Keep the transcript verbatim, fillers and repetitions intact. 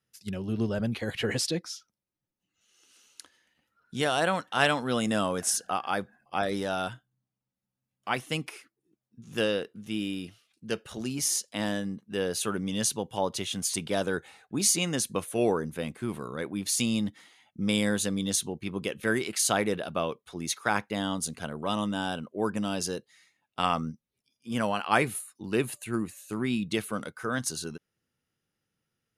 you know, Lululemon characteristics? Yeah, I don't, I don't really know. It's, uh, I, I, uh, I think the, the, the police and the sort of municipal politicians together, we've seen this before in Vancouver, right? We've seen mayors and municipal people get very excited about police crackdowns and kind of run on that and organize it. Um, you know, I've lived through three different occurrences of this.